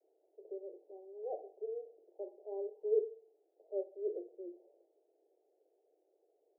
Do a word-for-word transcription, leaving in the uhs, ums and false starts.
Okay, next one. What dreams from childhood have you achieved?